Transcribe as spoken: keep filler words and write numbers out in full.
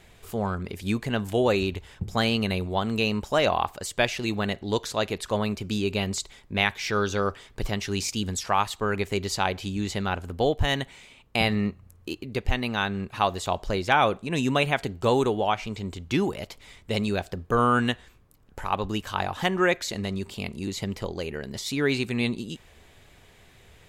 form, if you can avoid playing in a one-game playoff, especially when it looks like it's going to be against Max Scherzer, potentially Steven Strasburg if they decide to use him out of the bullpen, and depending on how this all plays out, you know, you might have to go to Washington to do it. Then you have to burn probably Kyle Hendricks, and then you can't use him till later in the series. Even in,